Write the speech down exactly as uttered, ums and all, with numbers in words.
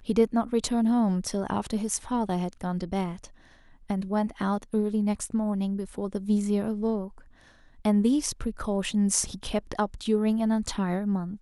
He did not return home till after his father had gone to bed, and went out early next morning before the vizier awoke, and these precautions he kept up during an entire month.